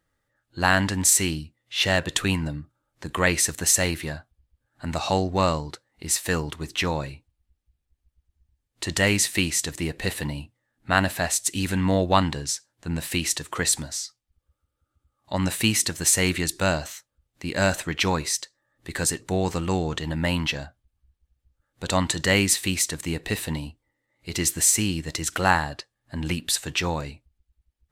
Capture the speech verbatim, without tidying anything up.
Land and sea share between them the grace of the Saviour, and the whole world is filled with joy. Today's feast of the Epiphany manifests even more wonders than the feast of Christmas. On the feast of the Saviour's birth, the earth rejoiced because it bore the Lord in a manger. But on today's feast of the Epiphany, it is the sea that is glad and leaps for joy.